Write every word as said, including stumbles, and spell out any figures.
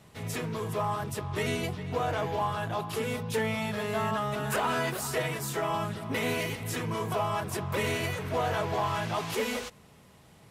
To move on, to be what I want, I'll keep dreaming on. Time staying strong, need to move on, to be what I want, I'll keep